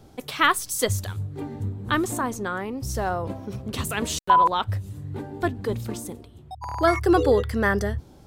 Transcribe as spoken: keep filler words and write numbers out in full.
The caste system. I'm a size nine, so guess I'm shit out of luck. But good for Cindy. Welcome aboard, Commander.